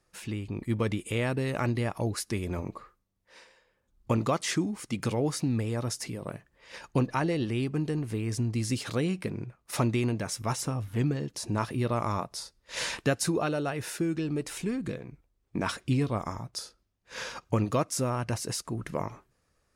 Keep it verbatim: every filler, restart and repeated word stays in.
fliegen über die Erde an der Ausdehnung. Und Gott schuf die großen Meerestiere und alle lebenden Wesen, die sich regen, von denen das Wasser wimmelt nach ihrer Art. Dazu allerlei Vögel mit Flügeln, nach ihrer Art. Und Gott sah, dass es gut war.